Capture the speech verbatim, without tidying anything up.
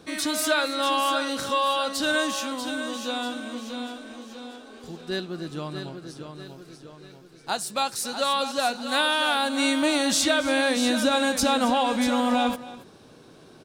تسلای خاطرشون بدم. خوب دل بده جان ما. از بخ صدا زد نه نیمه شب یه زن تنها بیرون رفت.